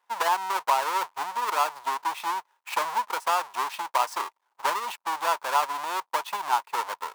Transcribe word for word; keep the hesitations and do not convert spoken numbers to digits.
ડેમનો પાયો હિન્દુ રાજ જ્યોતિષી શંભુ પ્રસાદ જોશી પાસે ગણેશ પૂજા કરાવીને પછી નાખ્યો હતો.